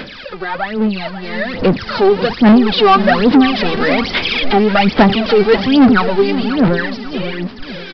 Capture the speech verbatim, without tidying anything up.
Rabbi Liam here. It's Cold But Sunny, which you all know is my favorite. And my second favorite thing probably in the universe is